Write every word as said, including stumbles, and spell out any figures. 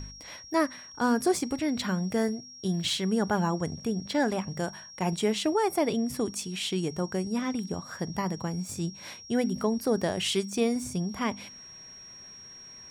那呃，作息不正常跟饮食没有办法稳定，这两个感觉是外在的因素，其实也都跟压力有很大的关系。因为你工作的时间形态